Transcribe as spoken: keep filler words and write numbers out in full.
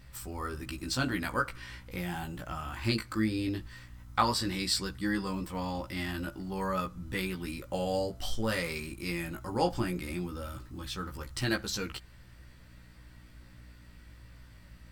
for the Geek and Sundry Network, and uh, Hank Green, Allison Hayslip, Yuri Lowenthal, and Laura Bailey all play in a role-playing game with a like sort of like ten episode